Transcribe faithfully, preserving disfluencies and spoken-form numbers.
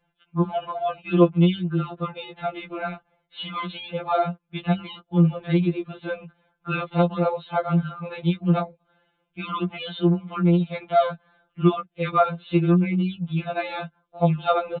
गुबुन-गुबुन इउरपनि गोहोफोरनि थान्दैफोरा सिगांथिं एबा बिथांनि उनमोनथायगिरिफोरजों गोरोबथाफोराव सागान होखांनायनि उनाव इउरपनि सुबुंफोरनि हेंथा लुट एबा सिग्रोमनायनि गिहोनाया खम जालांनो